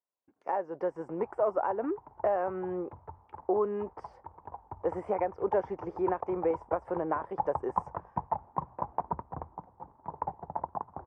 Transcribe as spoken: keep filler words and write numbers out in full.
Also das ist ein Mix aus allem. Ähm, und das ist ja ganz unterschiedlich, je nachdem, was für eine Nachricht das ist.